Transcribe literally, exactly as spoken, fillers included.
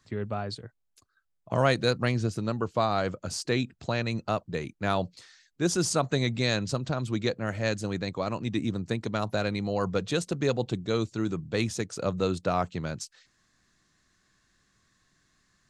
to your advisor. All right. That brings us to number five, estate planning update. Now, this is something, again, sometimes we get in our heads and we think, well, I don't need to even think about that anymore. But just to be able to go through the basics of those documents.